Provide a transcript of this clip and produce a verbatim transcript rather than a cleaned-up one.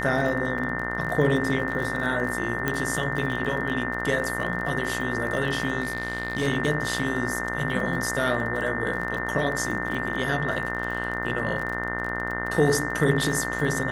style them according to your personality, which is something you don't really get from other shoes. Like other shoes, yeah, you get the shoes in your own style and whatever, but Crocs, you, you, you have like, you know, post-purchase personality.